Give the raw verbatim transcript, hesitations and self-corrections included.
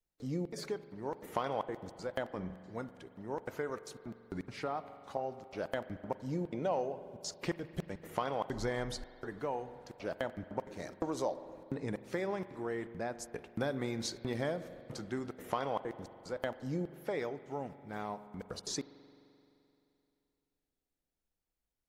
You skipped your final exam and went to your favorite smoothie shop called Jam, but you know skipping final exams to go to Jam, but can't. The result in a failing grade, that's it. That means you have to do the final exam. You failed room. Now, see.